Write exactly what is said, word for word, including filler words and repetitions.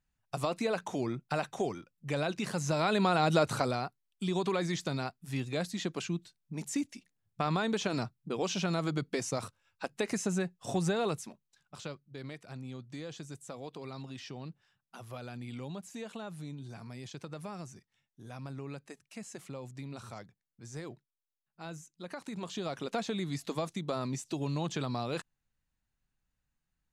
עברתי על הכל, על הכל. גללתי חזרה למעלה עד להתחלה, לראות אולי זה השתנה, והרגשתי שפשוט מיציתי. פעמיים בשנה, בראש השנה ובפסח, הטקס הזה חוזר על עצמו. עכשיו, באמת, אני יודע שזה צרות עולם ראשון, אבל אני לא מצליח להבין למה יש את הדבר הזה. למה לא לתת כסף לעובדים לחג? וזהו. אז לקחתי את מכשיר ההקלטה שלי והסתובבתי במסתרונות של המערכת,